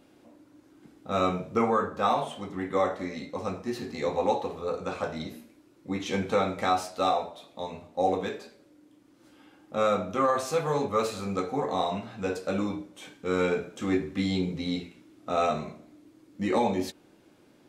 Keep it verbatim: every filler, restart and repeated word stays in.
Um, there were doubts with regard to the authenticity of a lot of the, the hadith, which in turn cast doubt on all of it. Uh, there are several verses in the Quran that allude uh, to it being the, um, the only.